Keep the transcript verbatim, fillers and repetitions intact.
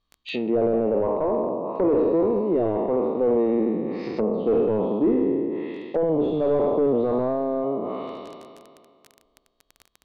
Şimdi yanına da bakalım. Kolesterol yani kolesterol sıkıntı söz konusu değil. Onun dışında baktığım zaman